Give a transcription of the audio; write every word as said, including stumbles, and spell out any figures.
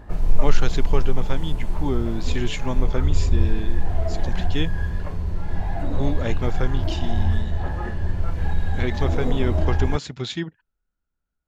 Moi je suis assez proche de ma famille, du coup euh, si je suis loin de ma famille c'est compliqué. Du coup avec ma famille qui... Avec ma famille euh, proche de moi c'est possible.